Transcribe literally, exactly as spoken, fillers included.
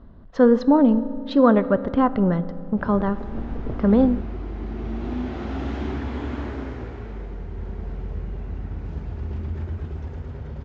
So this morning, she wondered what the tapping meant and called out, "Come in."